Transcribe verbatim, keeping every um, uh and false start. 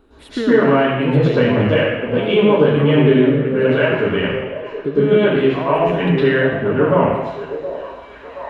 Spirit might anticipate like that, but the evil that men do lives after them. The good is often clear with their bones.